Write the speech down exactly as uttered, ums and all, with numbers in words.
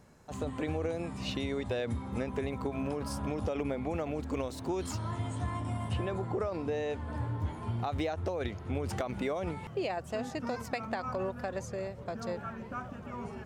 Asta în primul rând și uite, ne întâlnim cu mulți, multă lume bună, mulți cunoscuți și ne bucurăm de aviatori, mulți campioni. Viața și tot spectacolul care se face.